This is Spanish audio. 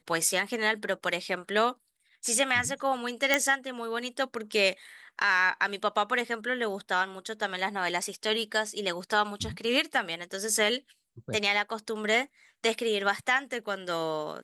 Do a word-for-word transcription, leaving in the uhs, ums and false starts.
poesía en general, pero por ejemplo, sí se me hace como muy interesante, muy bonito porque a, a mi papá, por ejemplo, le gustaban mucho también las novelas históricas y le gustaba mucho escribir también. Entonces él Súper. tenía la costumbre de escribir bastante cuando